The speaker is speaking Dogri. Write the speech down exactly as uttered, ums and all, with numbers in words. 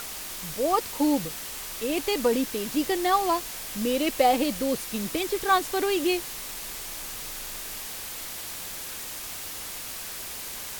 ब्हौत खूब ! एह् ते बड़ी तेजी कन्नै होआ। मेरे पैहे दो सकिंटें च ट्रांसफर होई गे।